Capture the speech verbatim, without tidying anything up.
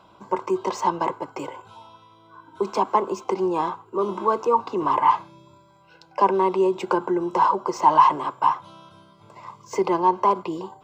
seperti tersambar petir. Ucapan istrinya membuat Yongki marah, karena dia juga belum tahu kesalahan apa. Sedangkan tadi